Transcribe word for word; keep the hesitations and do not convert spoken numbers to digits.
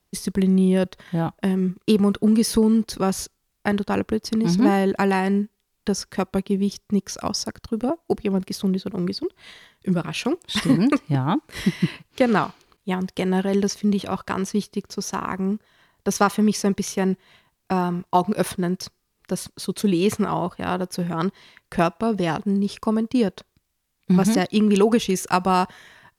undiszipliniert, ja. ähm, eben und ungesund, was ein totaler Blödsinn ist, mhm. weil allein das Körpergewicht nichts aussagt drüber, ob jemand gesund ist oder ungesund. Überraschung. Stimmt, ja. Genau. Ja, und generell, das finde ich auch ganz wichtig zu sagen, das war für mich so ein bisschen ähm, augenöffnend, das so zu lesen auch, ja, oder zu hören, Körper werden nicht kommentiert, mhm. was ja irgendwie logisch ist, aber